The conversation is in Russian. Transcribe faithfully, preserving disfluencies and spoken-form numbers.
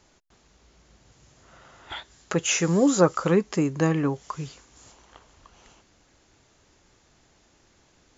почему закрытой далекой